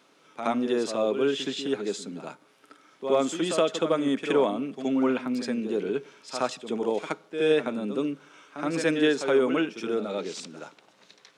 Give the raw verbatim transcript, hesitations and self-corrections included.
방제 사업을 실시하겠습니다. 또한 수의사 처방이 필요한 동물 항생제를 사십 점으로 확대하는 등 항생제 사용을 줄여나가겠습니다.